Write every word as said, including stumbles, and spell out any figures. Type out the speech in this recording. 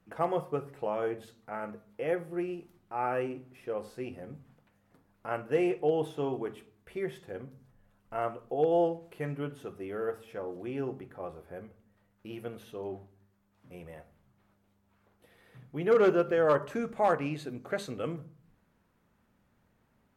cometh with clouds, and every eye shall see him, and they also which pierced him, and all kindreds of the earth shall wail because of him. Even so, Amen. We noted that there are two parties in Christendom